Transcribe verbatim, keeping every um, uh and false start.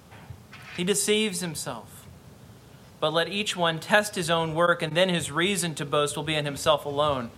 He deceives himself. But let each one test his own work, and then his reason to boast will be in himself alone,